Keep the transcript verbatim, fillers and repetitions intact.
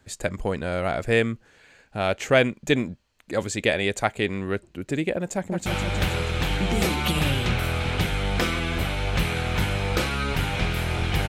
It's ten pointer out of him. Uh, Trent didn't obviously get any attacking. Re did he get an attacking return? Big game.